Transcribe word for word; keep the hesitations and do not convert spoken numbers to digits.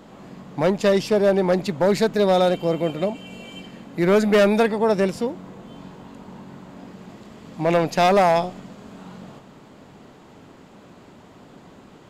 మంచి ఐశ్వర్యాన్ని మంచి భవిష్యత్తుని ఇవ్వాలని కోరుకుంటున్నాం. ఈరోజు మీ అందరికీ కూడా తెలుసు, మనం చాలా